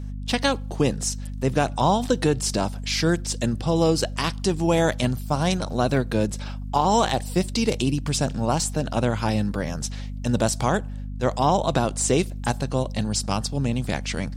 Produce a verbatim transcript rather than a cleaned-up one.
Check out Quince. They've got all the good stuff, shirts and polos, activewear, and fine leather goods, all at fifty to eighty percent less than other high-end brands. And the best part? They're all about safe, ethical, and responsible manufacturing.